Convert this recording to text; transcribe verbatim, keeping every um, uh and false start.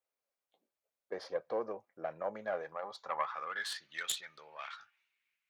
Pese a todo, la nómina de nuevos trabajadores siguió siendo baja.